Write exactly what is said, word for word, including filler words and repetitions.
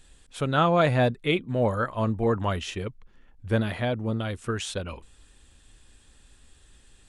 So now I had eight more on board my ship than I had when I first set out.